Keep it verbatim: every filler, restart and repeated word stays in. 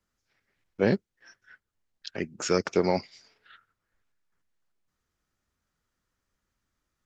Oui, exactement.